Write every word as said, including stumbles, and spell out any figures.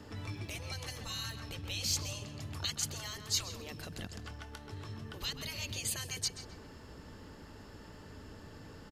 दिन मंगलवार ते पेश ने अज दियां चोणवीआं खबरां। वध रहे केसां दे